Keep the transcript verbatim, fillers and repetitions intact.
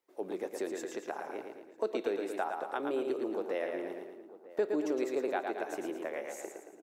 obbligazioni societarie o titoli di Stato a medio-lungo termine, per cui c'è un rischio legato ai tassi di interesse.